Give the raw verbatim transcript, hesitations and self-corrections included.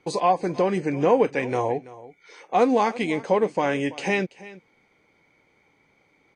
often don't even know what they know. Unlocking and codifying it can